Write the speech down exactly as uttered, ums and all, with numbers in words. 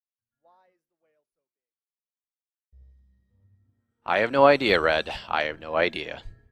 Why is the whale so big? I have no idea, Red. I have no idea.